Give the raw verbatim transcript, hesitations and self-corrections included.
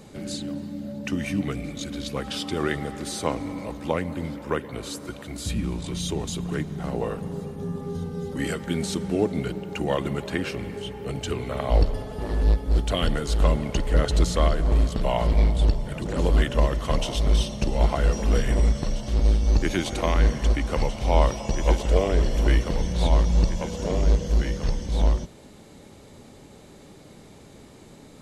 To humans, it is like staring at the sun, a blinding brightness that conceals a source of great power. We have been subordinate to our limitations until now. The time has come to cast aside these bonds and to elevate our consciousness to a higher plane. It is time to become a part it of is all time to become a part of all.